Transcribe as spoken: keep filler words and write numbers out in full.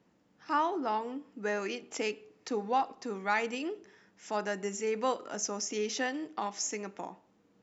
how long will it take to walk to Riding for the Disabled Association of Singapore